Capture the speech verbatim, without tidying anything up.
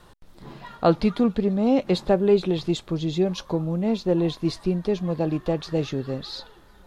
El títol primer estableix les disposicions comunes de les distintes modalitats d'ajudes.